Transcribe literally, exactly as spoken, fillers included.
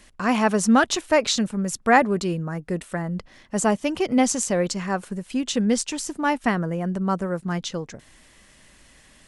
I have as much affection for Miss Bradwardine, my good friend, as I think it necessary to have for the future mistress of my family and the mother of my children.